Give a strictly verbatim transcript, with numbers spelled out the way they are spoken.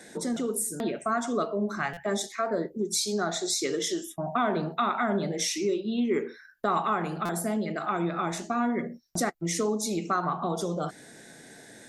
正就此也发出了公函，但是它的日期呢是写的是从二零二二年的十月一日到二零二三年的二月二十八日，暂停收寄发往澳洲的。